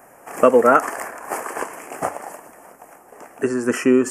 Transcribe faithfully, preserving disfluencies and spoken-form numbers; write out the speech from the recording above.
bubble wrap. This is the shoes